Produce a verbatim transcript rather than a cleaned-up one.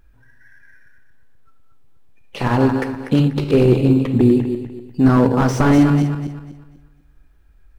Calc int A int B. Now assign